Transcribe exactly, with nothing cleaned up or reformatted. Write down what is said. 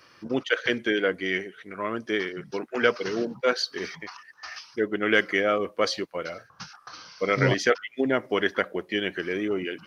mucha gente de la que normalmente formula preguntas, eh, creo que no le ha quedado espacio para, para realizar ninguna por estas cuestiones que le digo y el,